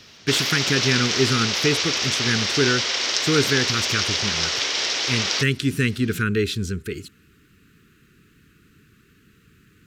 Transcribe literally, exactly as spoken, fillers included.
Bishop Frank Caggiano is on Facebook, Instagram, and Twitter. So is Veritas Catholic Network. And thank you, thank you to Foundations in Faith.